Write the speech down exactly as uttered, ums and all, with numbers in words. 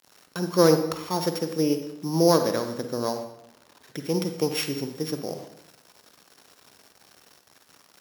I'm growing positively morbid over the girl. I begin to think she's invisible.